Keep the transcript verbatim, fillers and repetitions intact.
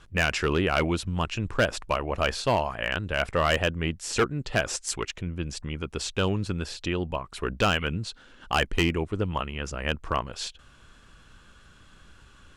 Naturally, I was much impressed by what I saw, and after I had made certain tests which convinced me that the stones in the steel box were diamonds, I paid over the money as I had promised.